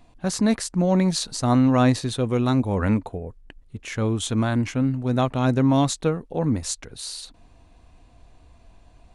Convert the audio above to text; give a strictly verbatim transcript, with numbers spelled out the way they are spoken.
As next morning's sun rises over Llangorren Court, it shows a mansion without either master or mistress.